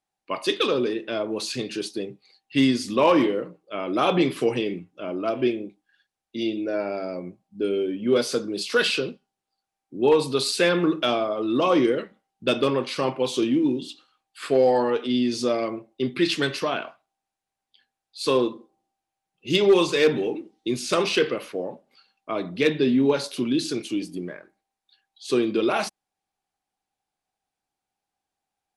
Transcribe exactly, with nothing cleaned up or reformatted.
particularly uh, was interesting. His lawyer uh, lobbying for him, uh, lobbying in um, the U S administration, was the same uh, lawyer that Donald Trump also used for his um, impeachment trial. So he was able, in some shape or form, uh, get the U S to listen to his demand. So in the last